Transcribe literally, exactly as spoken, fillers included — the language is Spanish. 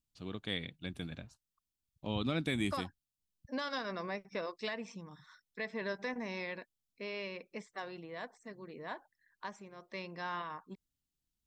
Seguro que la entenderás. ¿O no la Co- entendiste? No, no, no, no, me quedó clarísima. Prefiero tener eh, estabilidad, seguridad, así no tenga